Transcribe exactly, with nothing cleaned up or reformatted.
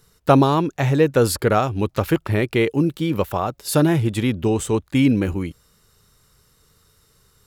تمام اہلِ تذکرہ متفق ہیں کہ ان کی وفات سنہ ہجری دو سو تین میں ہوئی۔